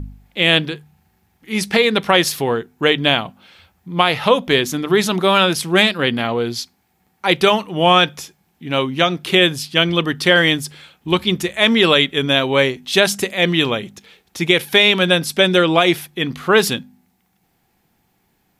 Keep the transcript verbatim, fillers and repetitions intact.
And he's paying the price for it right now. My hope is, and the reason I'm going on this rant right now is, I don't want, you know, young kids, young libertarians looking to emulate in that way, just to emulate, to get fame and then spend their life in prison.